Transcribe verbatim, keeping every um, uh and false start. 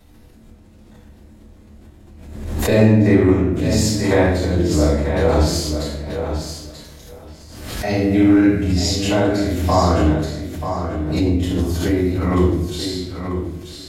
Then they will be scattered like dust, and you will be stratified into three groups.